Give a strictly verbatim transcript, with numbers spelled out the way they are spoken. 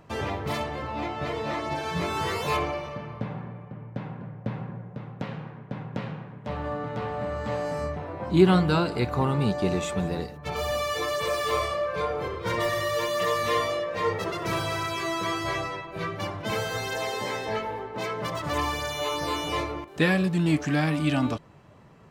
İran'da ekonomi gelişmeleri. Değerli dinleyiciler, İran'da